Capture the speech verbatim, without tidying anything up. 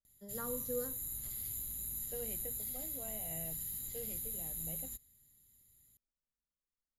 Lâu chưa? Tôi thì tôi cũng mới qua à, tôi thì đi làm bảy cấp